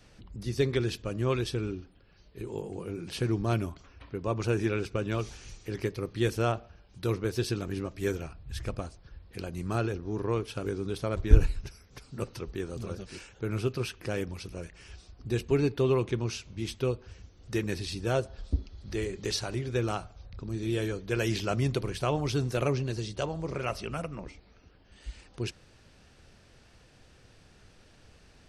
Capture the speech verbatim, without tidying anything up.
Dicen que el español es el, el, el ser humano, pero vamos a decir al español, el que tropieza dos veces en la misma piedra, es capaz. El animal, el burro, sabe dónde está la piedra, no tropieza otra vez. Pero nosotros caemos otra vez. Después de todo lo que hemos visto de necesidad de, de salir de la, como diría yo, del aislamiento, porque estábamos encerrados y necesitábamos relacionarnos. Pues